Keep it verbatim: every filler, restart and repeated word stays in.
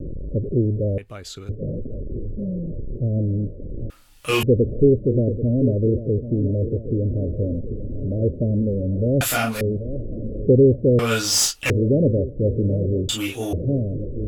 have all died by suicide. And over the course of that time, I've also seen not just the impact on my family and their family, but also was every one of us recognizes we all have